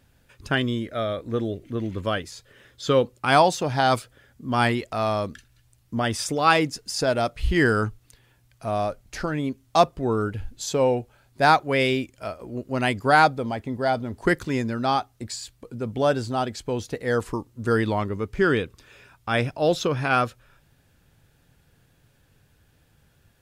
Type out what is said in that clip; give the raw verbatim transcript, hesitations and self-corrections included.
tiny uh, little little device. So I also have my uh, my slides set up here, uh, turning upward. So that way, uh, when I grab them, I can grab them quickly, and they're not exp the blood is not exposed to air for very long of a period. I also have